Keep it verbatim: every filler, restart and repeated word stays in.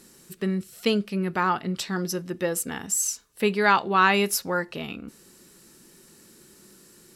you've been thinking about in terms of the business. Figure out why it's working.